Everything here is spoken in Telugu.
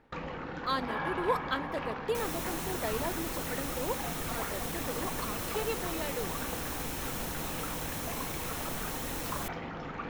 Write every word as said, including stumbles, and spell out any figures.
ఆ నటుడు అంత గట్టి నమ్మకంతో డైలాగులు చెప్పడంతో ఆ దర్శకుడు ఆశ్చర్యపోయాడు.